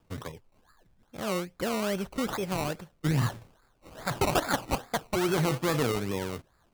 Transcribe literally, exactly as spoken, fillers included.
Oh God, of course it had. Oh, was it her brother-in-law?